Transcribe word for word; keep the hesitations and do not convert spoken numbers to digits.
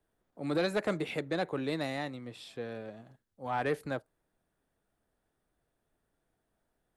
والمدرس ده كان بيحبنا كلنا يعني، مش وعرفنا.